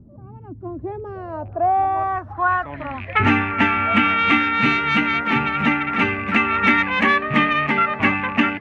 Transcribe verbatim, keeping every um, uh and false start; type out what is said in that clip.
Vámonos con Gema. Tres, cuatro.